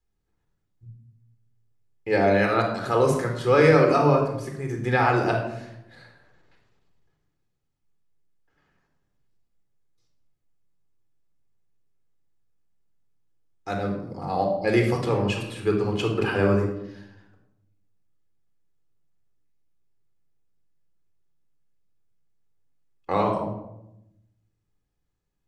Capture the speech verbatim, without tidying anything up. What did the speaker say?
يعني انا خلاص كان شويه والقهوه تمسكني تديني علقه. انا بقالي فتره ما شفتش بجد ماتشات بالحلاوه دي. اه اه.